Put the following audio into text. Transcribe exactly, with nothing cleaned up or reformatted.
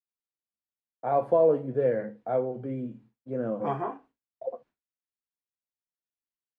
I'll follow you there. I will be, you know, uh-huh.